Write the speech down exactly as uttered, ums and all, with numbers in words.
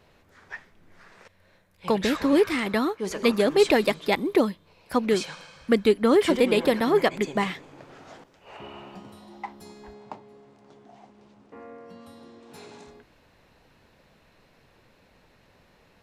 Con bé thối tha đó lại dở mấy trò vặt vãnh rồi. Không được, mình tuyệt đối không thể để cho nó gặp được bà.